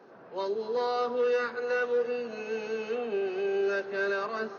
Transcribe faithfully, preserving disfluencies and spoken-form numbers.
والله يعلم إنك لرسول